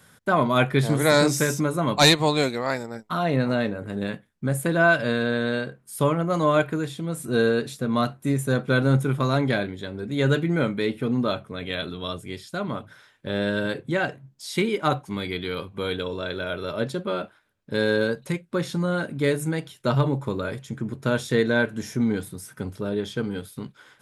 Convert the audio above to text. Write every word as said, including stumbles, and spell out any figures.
Tamam, Yani arkadaşımız sıkıntı biraz etmez ama ayıp oluyor gibi. Aynen aynen. aynen aynen hani mesela e, sonradan o arkadaşımız e, işte maddi sebeplerden ötürü falan gelmeyeceğim dedi. Ya da bilmiyorum, belki onun da aklına geldi, vazgeçti ama e, ya şey aklıma geliyor böyle olaylarda. Acaba e, tek başına gezmek daha mı kolay? Çünkü bu tarz şeyler düşünmüyorsun, sıkıntılar yaşamıyorsun.